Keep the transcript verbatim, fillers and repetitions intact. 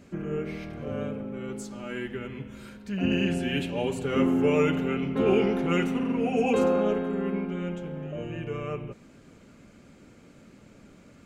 Sterne zeigen, die sich aus der Wolken dunkel Trost verkündend nieder.